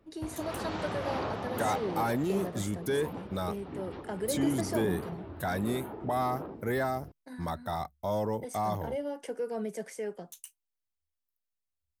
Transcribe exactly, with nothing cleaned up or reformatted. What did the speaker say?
最近その監督が Ka 新しい映 anyị 画だったんです zute よね。 な えっと、あ、グレイテストショーマン Tuesday かな。 ka anyị kparịa あー maka ọrụ 確かにあ ahụ. れは曲がめちゃくちゃ良かった。